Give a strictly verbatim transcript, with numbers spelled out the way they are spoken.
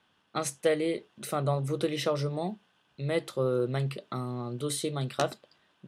installer, enfin dans vos téléchargements, mettre euh, un dossier Minecraft.